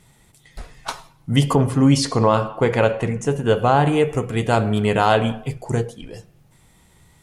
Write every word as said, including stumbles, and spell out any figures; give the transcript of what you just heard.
Vi confluiscono acque caratterizzate da varie proprietà minerali e curative.